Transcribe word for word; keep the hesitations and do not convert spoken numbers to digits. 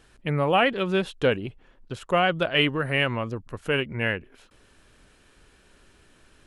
In the light of this study, describe the Abraham of the prophetic narratives.